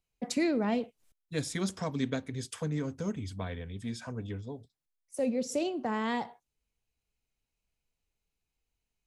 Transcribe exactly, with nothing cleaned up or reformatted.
too, right? Yes, he was probably back in his twenties or thirties by then, if he's one hundred years old. So you're saying that